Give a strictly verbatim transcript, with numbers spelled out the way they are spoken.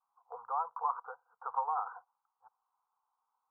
om darmklachten te verlagen.